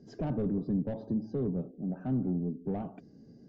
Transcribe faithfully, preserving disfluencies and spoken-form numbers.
The scabbard was embossed in silver and the handle was black.